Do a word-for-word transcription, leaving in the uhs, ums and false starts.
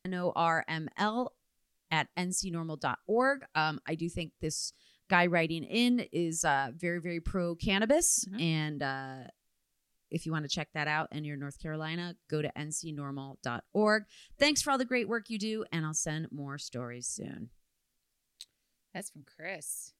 N O R M L at N C normal dot org. Um, I do think this guy writing in is uh, very, very pro-cannabis. Mm-hmm. And uh, if you want to check that out and you're in North Carolina, go to N C normal dot org. Thanks for all the great work you do, and I'll send more stories soon. That's from Chris.